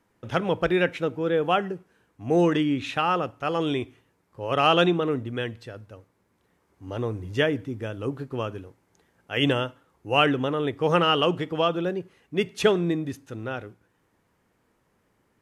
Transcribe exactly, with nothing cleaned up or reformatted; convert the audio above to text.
ధర్మ పరిరక్షణ కోరేవాళ్ళు మోడీ షాల తలల్ని కోరాలని మనం డిమాండ్ చేద్దాం. మనం నిజాయితీగా లౌకికవాదులం. అయినా వాళ్ళు మనల్ని కుహనా లౌకికవాదులని నిత్యం నిందిస్తున్నారు.